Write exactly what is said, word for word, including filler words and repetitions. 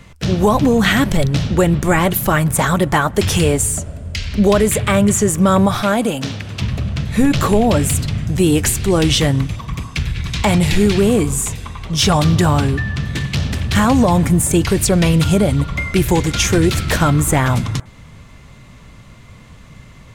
What will happen when Brad finds out about the kiss? What is Angus's mum hiding? Who caused the explosion? And who is John Doe? How long can secrets remain hidden before the truth comes out?